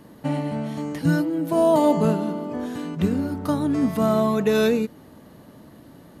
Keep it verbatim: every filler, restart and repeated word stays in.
Thương vô bờ đưa con vào đời.